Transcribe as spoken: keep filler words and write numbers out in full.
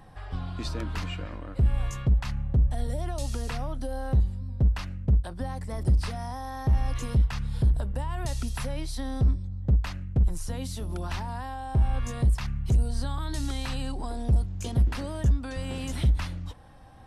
You staying for the show, or? A little bit older, a black leather jacket, a bad reputation, insatiable habits. He was on to me, one look and I couldn't breathe.